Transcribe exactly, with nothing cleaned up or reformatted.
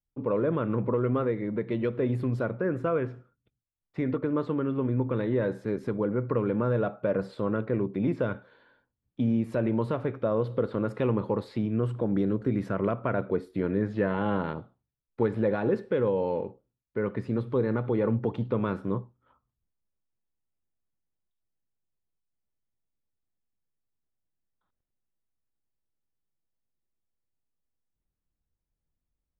un problema, no problema de, de que yo te hice un sartén, ¿sabes? Siento que es más o menos lo mismo con la I A, se, se vuelve problema de la persona que lo utiliza y salimos afectados personas que a lo mejor sí nos conviene utilizarla para cuestiones ya, pues legales, pero, pero que sí nos podrían apoyar un poquito más, ¿no?